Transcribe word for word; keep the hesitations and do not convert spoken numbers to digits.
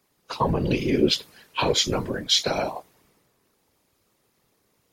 Commonly used house numbering style.